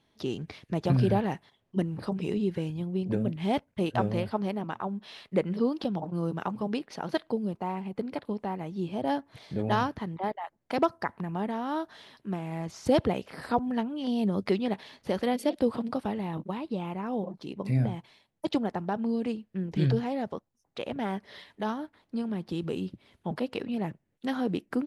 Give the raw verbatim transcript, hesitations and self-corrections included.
chuyện, mà trong khi đó Ừm. là mình không hiểu gì về nhân viên của Đúng, mình hết, thì ông đúng thể rồi. không thể nào mà ông định hướng cho một người mà ông không biết sở thích của người ta hay tính cách của người ta là gì hết á. Đúng rồi. Đó, thành ra là cái bất cập nằm ở đó, mà sếp lại không lắng nghe nữa, kiểu như là thật ra sếp tôi không có phải là quá già đâu, chị Thế vẫn à? là nói chung là tầm ba mươi đi, ừ, thì tôi Ừm. thấy là vẫn trẻ mà. Đó, nhưng mà chị bị một cái kiểu như là nó hơi bị cứng